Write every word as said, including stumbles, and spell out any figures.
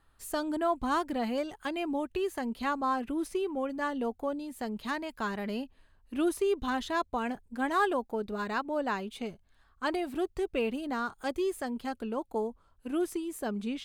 સંઘનો ભાગ રહેલ અને મોટી સંખ્યામાં રૂસી મૂળના લોકોની સંખ્યાને કારણે રૂસી ભાષા પણ ઘણા લોકો દ્વારા બોલાય છે અને વૃદ્ધ પેઢીના અધિસંખ્યક લોકો રૂસી સમજી